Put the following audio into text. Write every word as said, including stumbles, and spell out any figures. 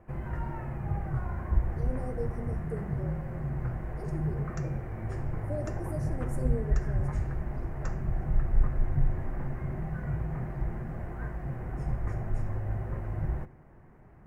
You now be conducting your interview for the position of senior repairman.